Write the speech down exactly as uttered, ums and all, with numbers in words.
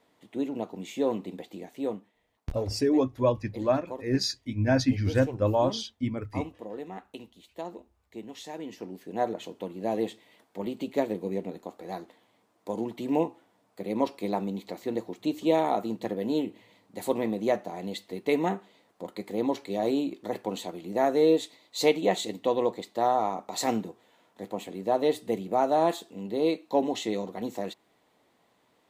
constituir una comisión de investigación. El seu actual titular és Ignasi Josep d'Alòs i Martí. A un problema enquistado que no saben solucionar las autoridades políticas del gobierno de Cospedal. Por último, creemos que la Administración de Justicia ha de intervenir de forma inmediata en este tema, porque creemos que hay responsabilidades serias en todo lo que está pasando, responsabilidades derivadas de cómo se organiza el